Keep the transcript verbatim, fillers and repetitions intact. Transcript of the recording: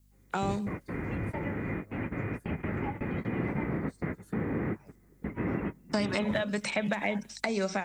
اه. طيب انت بتحب عادي؟ ايوه فعلا.